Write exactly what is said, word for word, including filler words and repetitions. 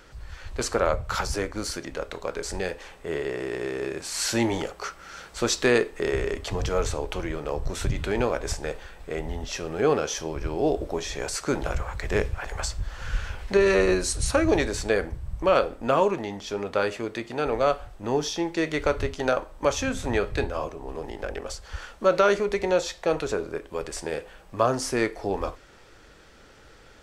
ですから風邪薬だとかですね、えー、睡眠薬、そして、えー、気持ち悪さを取るようなお薬というのがですね、認知症のような症状を起こしやすくなるわけであります。で最後にですね、まあ、治る認知症の代表的なのが脳神経外科的な、まあ、手術によって治るものになります。まあ、代表的な疾患としてはですね、慢性硬膜